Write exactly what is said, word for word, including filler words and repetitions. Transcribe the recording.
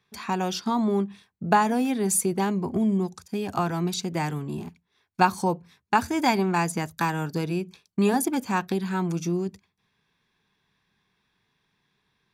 تلاش هامون برای رسیدن به اون نقطه آرامش درونیه. و خب وقتی در این وضعیت قرار دارید نیازی به تغییر هم وجود